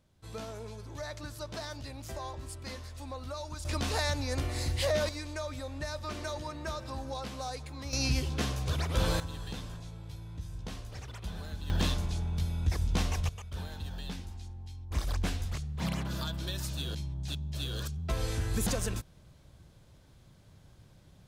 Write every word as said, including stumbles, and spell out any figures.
Burn with reckless abandon, fault and spit for my lowest companion. Hell, you know you'll never know another one like me. I've missed you. This doesn't